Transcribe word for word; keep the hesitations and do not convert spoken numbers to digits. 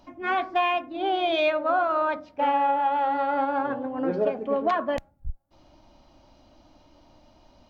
Наша девочка, ну, воно ще слова.